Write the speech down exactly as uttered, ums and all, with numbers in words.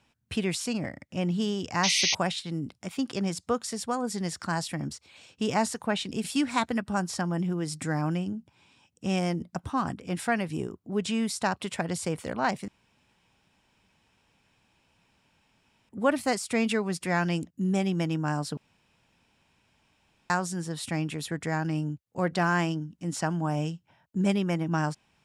Peter Singer, and he asked the question, I think in his books as well as in his classrooms, he asked the question, if you happen upon someone who is drowning in a pond in front of you, would you stop to try to save their life? What if that stranger was drowning many, many miles away? Thousands of strangers were drowning or dying in some way many, many miles.